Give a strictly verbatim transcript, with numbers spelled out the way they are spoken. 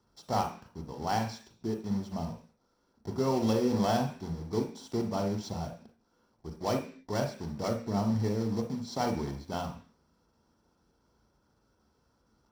stopped with the last bit in his mouth. The girl lay and laughed, and the goat stood by her side, with white breast and dark brown hair, looking sideways down.